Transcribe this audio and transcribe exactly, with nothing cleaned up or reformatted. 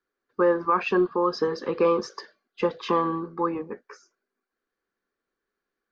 with Russian forces against Chechen Boyeviks.